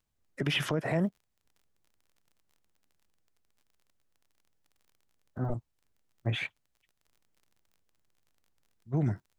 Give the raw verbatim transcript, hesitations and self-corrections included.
تبيش الفواتح يعني؟ اه. ماشي. روما.